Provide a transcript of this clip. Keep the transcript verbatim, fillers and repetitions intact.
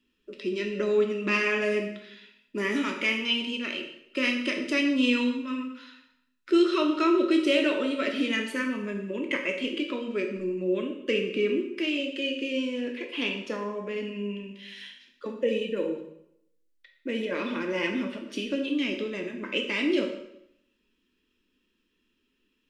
thì nhân đôi nhân ba lên. Mà họ càng ngày thì lại càng cạnh tranh nhiều, mà cứ không có một cái chế độ như vậy thì làm sao mà mình muốn cải thiện cái công việc, mình muốn tìm kiếm cái cái cái khách hàng cho bên công ty đủ. Bây giờ họ làm, họ thậm chí có những ngày tôi làm đến bảy tám giờ.